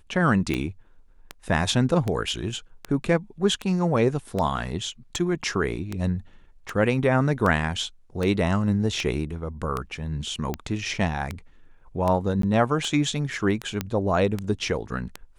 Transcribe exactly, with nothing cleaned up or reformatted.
Charanti fastened the horses, who kept whisking away the flies, to a tree, and, treading down the grass, lay down in the shade of a birch and smoked his shag, while the never-ceasing shrieks of delight of the children